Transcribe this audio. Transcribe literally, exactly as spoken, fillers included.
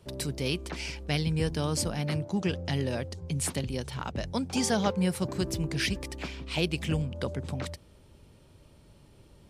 to date, weil ich mir da so einen Google Alert installiert habe. Und dieser hat mir vor kurzem geschickt, Heidi Klum, Doppelpunkt.